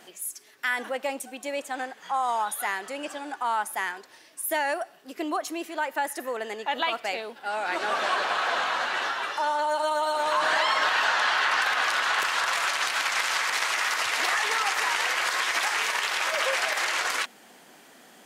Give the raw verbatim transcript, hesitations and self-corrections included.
And we're going to be doing it on an R sound, doing it on an R sound. So, you can watch me if you like, first of all, and then you can I'd copy. I'd like to. All right, no problem. Oh.